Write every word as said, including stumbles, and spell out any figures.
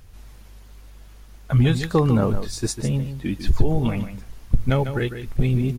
A musical note is sustained to its full length, with no break between each